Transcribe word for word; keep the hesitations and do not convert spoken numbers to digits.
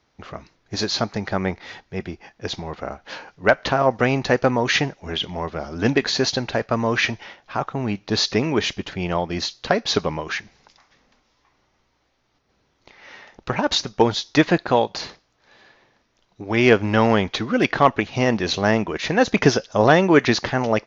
from? Is it something coming maybe as more of a reptile brain type emotion, or is it more of a limbic system type emotion? How can we distinguish between all these types of emotion? Perhaps the most difficult way of knowing to really comprehend is language. And that's because language is kind of like